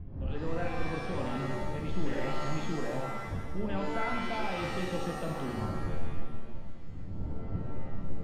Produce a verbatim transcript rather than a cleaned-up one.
Le devo dare le proporzioni, le misure, le misure. uno e ottanta e centosettantuno.